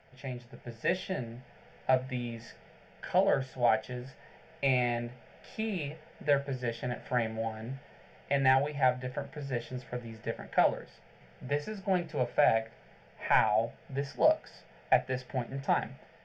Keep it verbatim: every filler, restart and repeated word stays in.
change the position of these color swatches and key their position at frame one, and now we have different positions for these different colors. This is going to affect how this looks at this point in time.